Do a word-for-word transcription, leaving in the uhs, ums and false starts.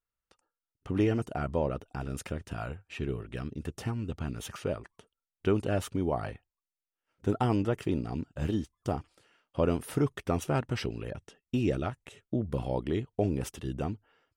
Problemet är bara att Allens karaktär, kirurgen, inte tänder på henne sexuellt. Don't ask me why. Den andra kvinnan, Rita, har en fruktansvärd personlighet. Elak, obehaglig, ångestriden,